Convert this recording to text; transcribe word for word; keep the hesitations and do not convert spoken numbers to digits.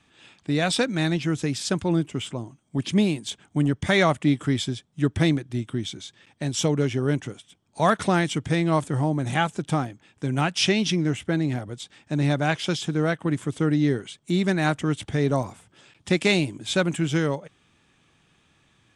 The asset manager is a simple interest loan, which means when your payoff decreases, your payment decreases, and so does your interest. Our clients are paying off their home in half the time. They're not changing their spending habits, and they have access to their equity for thirty years, even after it's paid off. Take AIM, seven two zero